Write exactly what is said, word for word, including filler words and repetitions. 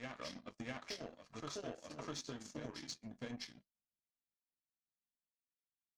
diagram of the actual core of Christoph Fleury's invention.